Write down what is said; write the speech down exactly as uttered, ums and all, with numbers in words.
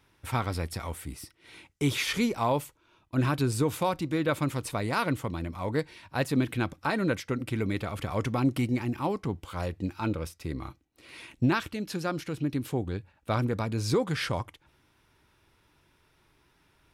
Fahrerseite aufwies. Ich schrie auf und hatte sofort die Bilder von vor zwei Jahren vor meinem Auge, als wir mit knapp hundert Stundenkilometer auf der Autobahn gegen ein Auto prallten. Anderes Thema. Nach dem Zusammenstoß mit dem Vogel waren wir beide so geschockt,